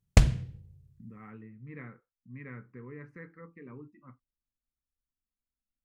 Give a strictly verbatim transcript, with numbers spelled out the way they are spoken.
Dale, mira, mira, te voy a hacer creo que la última